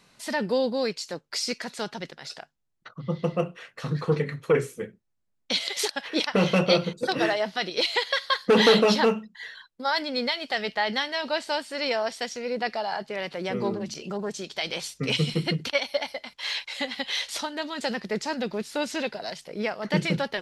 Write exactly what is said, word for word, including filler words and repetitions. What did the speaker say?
すらごーごーいちと串カツを食べてました。観光客っぽいですね。そういや、え、そうかな、やっぱり。いや、もう兄に何食べたい何でもご馳走するよ。久しぶりだからって言われたら、いや、うん。ごーごーいち、ごーごーいち行きたいですって言って、そんなもんじゃなくて、ちゃんとご馳走するからして、いや、私にとって